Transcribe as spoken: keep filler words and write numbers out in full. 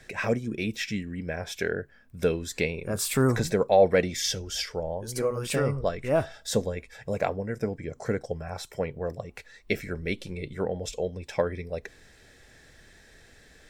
How do you H D remaster those games? That's true, because they're already so strong. It's you know totally what I'm saying? True. Like, yeah. So like, like I wonder if there will be a critical mass point where like, if you're making it, you're almost only targeting like